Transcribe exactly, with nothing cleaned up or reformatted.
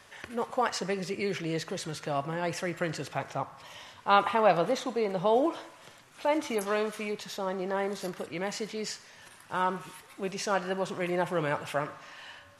Not quite so big as it usually is, Christmas card. My A three printer's packed up. Um, however, this will be in the hall. Plenty of room for you to sign your names and put your messages. Um, we decided there wasn't really enough room out the front.